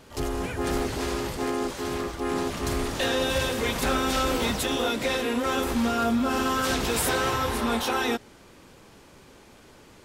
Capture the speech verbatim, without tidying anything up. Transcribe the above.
Every time you two are getting rough, my mind just sounds like trying.